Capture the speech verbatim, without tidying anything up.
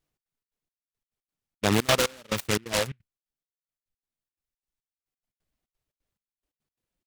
Dame una hora de reseña, ¿eh?